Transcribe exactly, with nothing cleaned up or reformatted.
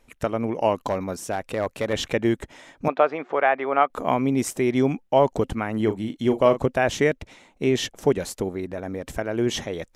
talanul alkalmazzák-e a kereskedők, mondta az Inforádiónak a minisztérium alkotmányjogi jogalkotásért és fogyasztóvédelemért felelős helyettese.